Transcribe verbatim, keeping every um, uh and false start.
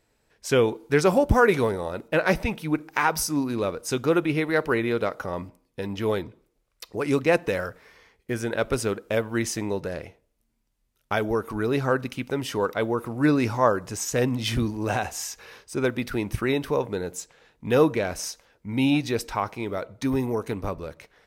So there's a whole party going on, and I think you would absolutely love it. So go to behavior gap radio dot com and join. What you'll get there is an episode every single day. I work really hard to keep them short. I work really hard to send you less. So they're between three and twelve minutes, no guests, me just talking about doing work in public,